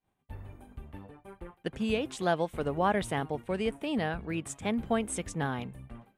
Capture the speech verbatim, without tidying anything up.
The pH level for the water sample for the Athena reads ten point six nine.